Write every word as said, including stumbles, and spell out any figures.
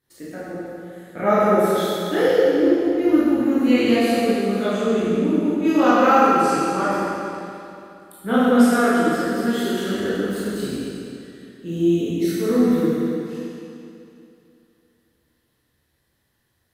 Ты так вот радовался, что: "Да я ну, купил и купил, я я всё-таки нахожу, и ну, купил, обрадовался и хватит". Надо настораживаться. Это значит, что человек готов diskutировать. И и скоро уйдет.